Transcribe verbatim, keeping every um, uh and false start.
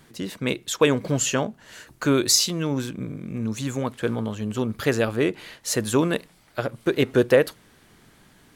Mais soyons conscients que si nous, nous vivons actuellement dans une zone préservée, cette zone est peut-être